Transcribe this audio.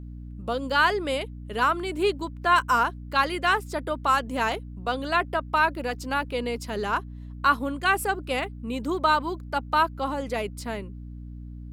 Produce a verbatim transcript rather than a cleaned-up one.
बंगालमे रामनिधि गुप्ता आ कालिदास चट्टोपाध्याय बंगला टप्पाक रचना कयने छलाह आ हुनकासभकेँ निधु बाबूक तप्पा कहल जाइत छनि।